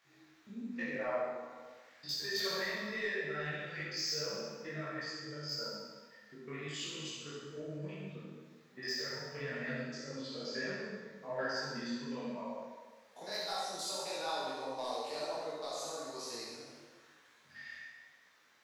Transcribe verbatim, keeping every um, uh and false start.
integral, especialmente na infecção e na respiração. E por isso nos preocupou muito esse acompanhamento que estamos fazendo ao arcebispo Dom Paulo. Como é que está a função renal de Dom Paulo, que era uma preocupação de vocês, né?